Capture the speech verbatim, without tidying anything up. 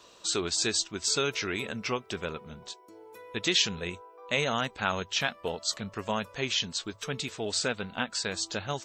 also assist with surgery and drug development. Additionally, A I-powered chatbots can provide patients with twenty-four seven access to health